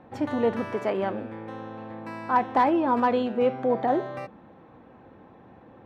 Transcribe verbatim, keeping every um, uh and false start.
তুলে ধরতে চাই আমি। আর তাই আমার এই ওয়েব পোর্টাল